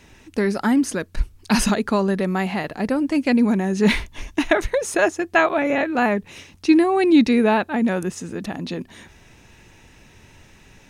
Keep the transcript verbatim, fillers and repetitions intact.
There's Eimslip, as I call it in my head. I don't think anyone has ever says it that way out loud. Do you know when you do that? I know this is a tangent.